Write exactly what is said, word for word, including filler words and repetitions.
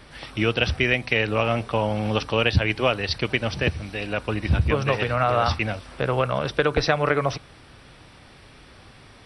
y otras piden que lo hagan con los colores habituales. ¿Qué opina usted de la politización? Pues no de, opino nada, de final? Pero bueno, espero que seamos reconocidos.